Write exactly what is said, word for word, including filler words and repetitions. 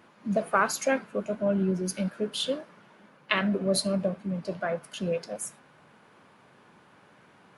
The FastTrack protocol uses encryption and was not documented by its creators.